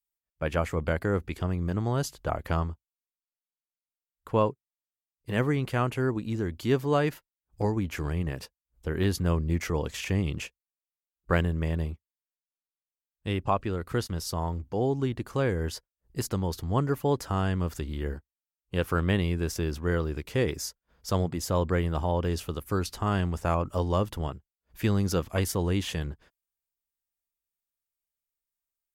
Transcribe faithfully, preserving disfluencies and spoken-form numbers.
by Joshua Becker of becoming minimalist dot com. Quote, "In every encounter, we either give life or we drain it. There is no neutral exchange." Brennan Manning. A popular Christmas song boldly declares, "It's the most wonderful time of the year." Yet for many, this is rarely the case. Some will be celebrating the holidays for the first time without a loved one. Feelings of isolation,